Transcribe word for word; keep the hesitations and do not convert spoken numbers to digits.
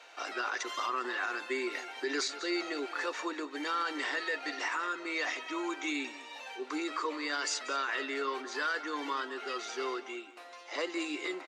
إذاعة الطهران العربية. فلسطيني وكفو لبنان هلا بالحامي يا حدودي، وبيكم يا سباع اليوم زادوا ما نقص زودي. هلي انت